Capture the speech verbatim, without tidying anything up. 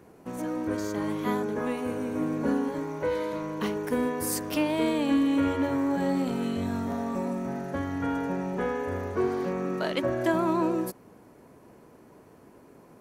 But it don't